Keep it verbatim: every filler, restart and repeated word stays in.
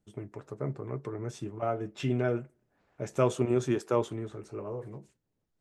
pues no importa tanto, ¿no? El problema es si va de China a Estados Unidos y de Estados Unidos a El Salvador, ¿no?